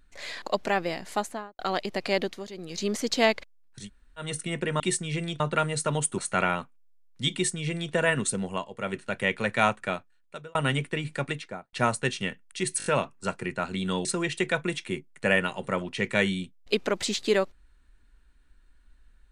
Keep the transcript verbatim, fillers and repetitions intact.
k opravě fasád, ale i také dotvoření římsiček. Říká náměstkyně primátorky snížení primátora města Mostu Stará. Díky snížení terénu se mohla opravit také klekátka. Ta byla na některých kapličkách částečně či zcela zakryta hlínou. Jsou ještě kapličky, které na opravu čekají. I pro příští rok